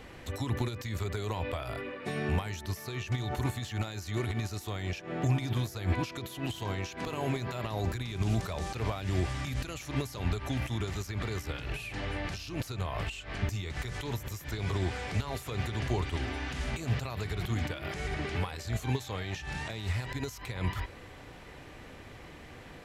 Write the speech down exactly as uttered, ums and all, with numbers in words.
corporativa da Europa. Mais de seis mil profissionais e organizações unidos em busca de soluções para aumentar a alegria no local de trabalho e transformação da cultura das empresas. Junte-se a nós, dia catorze de setembro, na Alfândega do Porto. Entrada gratuita. Mais informações em happiness camp